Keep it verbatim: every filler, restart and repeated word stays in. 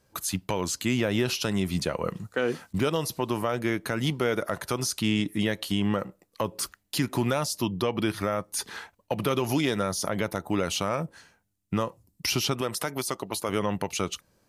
produkcji polskiej ja jeszcze nie widziałem. Okay. Biorąc pod uwagę kaliber aktorski, jakim od kilkunastu dobrych lat obdarowuje nas Agata Kulesza, no przyszedłem z tak wysoko postawioną poprzeczką.